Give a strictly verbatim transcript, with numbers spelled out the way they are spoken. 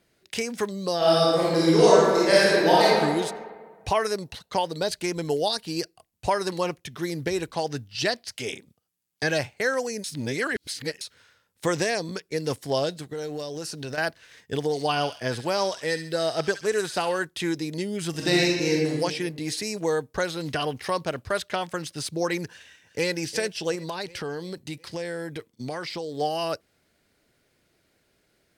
came from, uh, from New York, the F and Y crews. Part of them called the Mets game in Milwaukee. Part of them went up to Green Bay to call the Jets game. And a harrowing scenario for them in the floods. We're going to uh, listen to that in a little while as well. And uh, a bit later this hour to the news of the day in Washington, D C, where President Donald Trump had a press conference this morning and essentially, my term, declared martial law